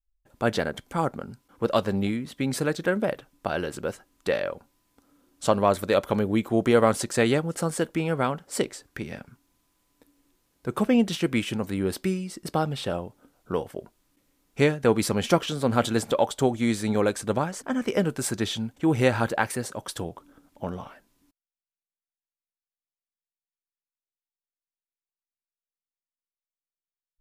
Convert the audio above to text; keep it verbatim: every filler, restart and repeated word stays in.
by Janet Proudman, with other news being selected and read by Elizabeth Dale. Sunrise for the upcoming week will be around six a m with sunset being around six p m The copying and distribution of the U S Bs is by Michelle Lawful. Here, there will be some instructions on how to listen to Oxtalk using your Alexa device, and at the end of this edition, you will hear how to access Oxtalk online.